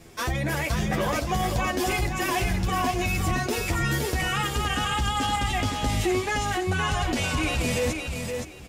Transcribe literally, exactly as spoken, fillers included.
โปรดมองกันที่ใจมองให้ถึงข้างในที่หน้าตาไม่ดี